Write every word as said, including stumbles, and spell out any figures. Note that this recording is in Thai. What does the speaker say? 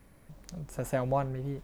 แซลมอนไหมพี่